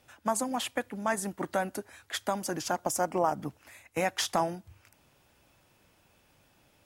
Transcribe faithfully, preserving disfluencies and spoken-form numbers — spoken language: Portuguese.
Mas há um aspecto mais importante que estamos a deixar passar de lado. É a questão